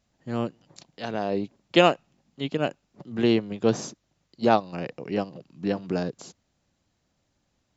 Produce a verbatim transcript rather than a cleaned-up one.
you know, ya lah, you cannot you cannot blame because young right young young bloods.